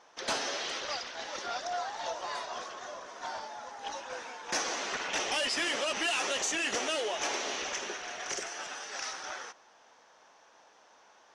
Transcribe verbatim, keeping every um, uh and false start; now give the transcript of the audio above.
هاي شريف ربي يعطيك شريف منور.